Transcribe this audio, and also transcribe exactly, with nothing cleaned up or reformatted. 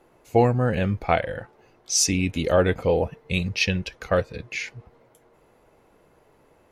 Former empire: see the article Ancient Carthage.